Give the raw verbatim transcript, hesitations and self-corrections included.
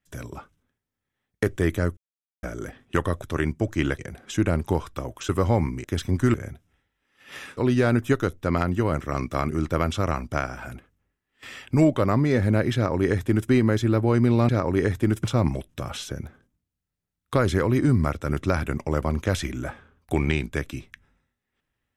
Ettei käy päälle, joka torin pukilleen sydänkohtaukseva hommi kesken kylään. Oli jäänyt jököttämään joen rantaan yltävän saran päähän. Nuukana miehenä isä oli ehtinyt viimeisillä voimillaan, isä oli ehtinyt sammuttaa sen. Kai se oli ymmärtänyt lähdön olevan käsillä, kun niin teki.